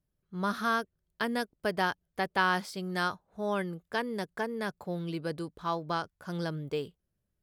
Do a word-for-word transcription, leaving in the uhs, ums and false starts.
ꯃꯍꯥꯛ ꯑꯅꯛꯄꯗ ꯇꯇꯥꯁꯤꯡꯅ ꯍꯣꯔꯟ ꯀꯟꯅ ꯀꯟꯅ ꯈꯣꯡꯂꯤꯕꯗꯨ ꯐꯥꯎꯕ ꯈꯪꯂꯝꯗꯦ꯫